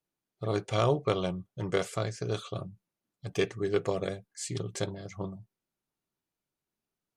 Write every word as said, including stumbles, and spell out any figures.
Yr oedd pawb ylem yn berffaith heddychlon a dedwydd y bore Sul Tyner hwnnw.